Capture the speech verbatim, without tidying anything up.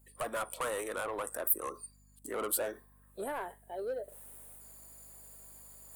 by not playing, and I don't like that feeling. You know what I'm saying? Yeah, I get it.